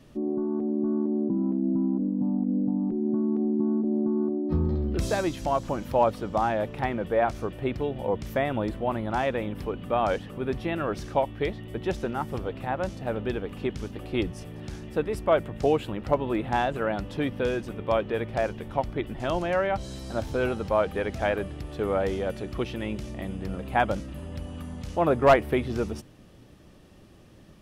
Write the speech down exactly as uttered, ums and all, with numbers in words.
The Savage five point five Surveyor came about for people or families wanting an eighteen foot boat with a generous cockpit, but just enough of a cabin to have a bit of a kip with the kids. So this boat proportionally probably has around two thirds of the boat dedicated to cockpit and helm area, and a third of the boat dedicated to, a, uh, to cushioning and in the cabin. One of the great features of the